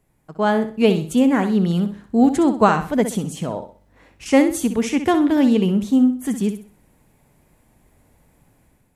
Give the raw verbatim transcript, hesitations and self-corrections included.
法官愿意接纳一名无助寡妇的请求，神岂不是更乐意聆听自己